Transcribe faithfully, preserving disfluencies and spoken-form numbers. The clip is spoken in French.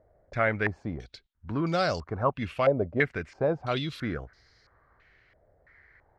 time they see it. Blue Nile can help you find the gift that says how you feel.